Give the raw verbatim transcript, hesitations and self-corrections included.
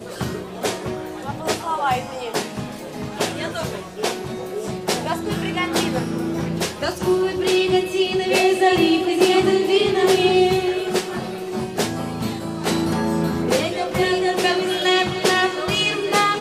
Благословайте. Я добрый. Тоскует бригантина. Тоскует бригантина, весь залив изъеден винами.